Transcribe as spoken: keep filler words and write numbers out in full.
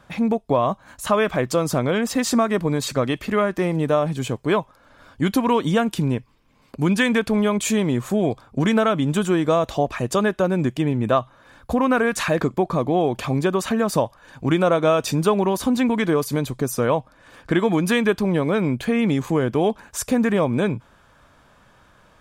행복과 사회 발전상을 세심하게 보는 시각이 필요할 때입니다 해주셨고요. 유튜브로 이한킴님, 문재인 대통령 취임 이후 우리나라 민주주의가 더 발전했다는 느낌입니다. 코로나를 잘 극복하고 경제도 살려서 우리나라가 진정으로 선진국이 되었으면 좋겠어요. 그리고 문재인 대통령은 퇴임 이후에도 스캔들이 없는